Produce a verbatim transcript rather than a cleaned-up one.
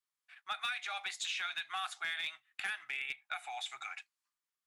My, my job is to show that mask wearing can be a force for good.